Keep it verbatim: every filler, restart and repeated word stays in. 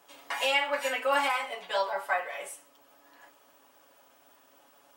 And we're going to go ahead and build our fried rice.